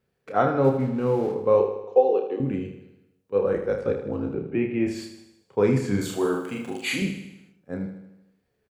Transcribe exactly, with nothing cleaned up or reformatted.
I don't know if you know about Call of Duty, but like that's like one of the biggest places where people cheat. And